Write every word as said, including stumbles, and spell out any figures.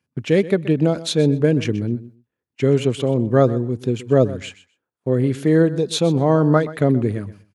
But Jacob did not send Benjamin, Joseph's own brother, with his brothers, for he feared that some harm might come to him.